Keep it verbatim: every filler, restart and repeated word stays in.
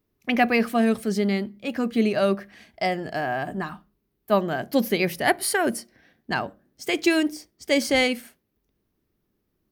Ik heb er in ieder geval heel erg veel zin in. Ik hoop jullie ook. En uh, nou, dan uh, tot de eerste episode. Nou, stay tuned, stay safe.